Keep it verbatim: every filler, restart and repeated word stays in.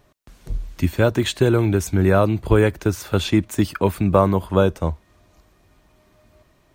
Die Fertigstellung des Milliardenprojektes verschiebt sich offenbar noch weiter.